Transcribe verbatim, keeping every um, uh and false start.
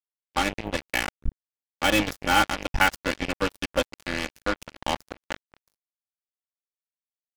finding the gap. My name is Matt. I'm the pastor at University Presbyterian Church in Austin, Texas.